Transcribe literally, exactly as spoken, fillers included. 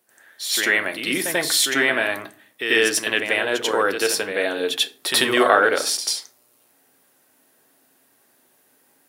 Streaming. Do you think streaming is an advantage or a disadvantage to new artists?